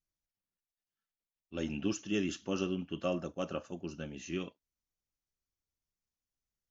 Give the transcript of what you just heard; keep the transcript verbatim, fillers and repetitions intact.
La indústria disposa d'un total de quatre focus d'emissió.